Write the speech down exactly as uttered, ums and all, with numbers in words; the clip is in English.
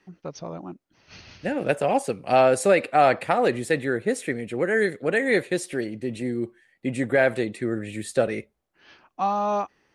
that's how that went. No, that's awesome. Uh, so like uh, college, you said you're a history major. What area, what area of history did you did you gravitate to, or did you study? Uh,